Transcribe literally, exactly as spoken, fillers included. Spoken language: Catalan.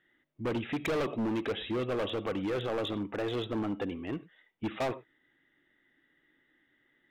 Verifica la comunicació de les avaries a les empreses de manteniment i fa el